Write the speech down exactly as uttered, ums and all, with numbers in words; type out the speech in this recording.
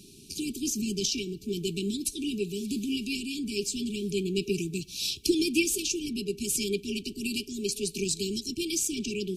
დღის ვადაში ამოქმედები მაუწყებლები ვალდებულები არიან დაიცვან რამდენიმე პირობა. თუ მედია საშუალებები ფასიანი პოლიტიკური რეკლამისთვის დროს გამოყოფენ, ეს საჯაროდ